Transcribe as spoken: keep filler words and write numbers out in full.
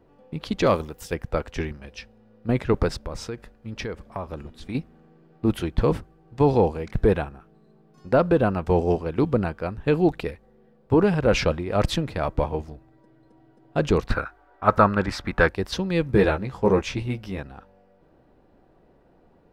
Մի քիչ աղ լցրեք տաք ջրի մեջ, մեկ րոպե սպասեք, մինչև աղը լուծվի, լուծույթով ողողեք բերանը։ Դա բերանը ողողելու բնական հեղուկ է, որը հրաշալի արդյունք է ապահովում։ Հաջորդը՝ ատամների սպիտակեցում և բերանի խոռոչի հիգիենա։